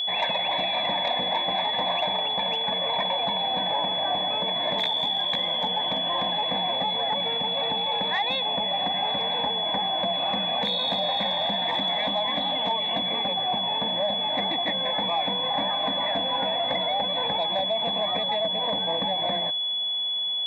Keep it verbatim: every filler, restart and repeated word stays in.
Trompete era de